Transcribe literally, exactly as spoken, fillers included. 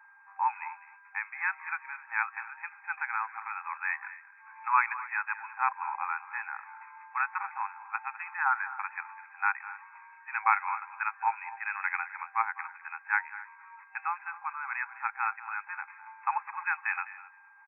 Omni, envía tiro sin señal en trescientos sesenta grados alrededor de ella. No hay necesidad de apuntarlo a la antena. Por esta razón, las hacen ideales para ciertos escenarios. Sin embargo, las antenas Omni tienen una ganancia más baja que las antenas Jagger. Entonces, ¿cuándo deberías usar cada tipo de antena? Ambos tipos de antenas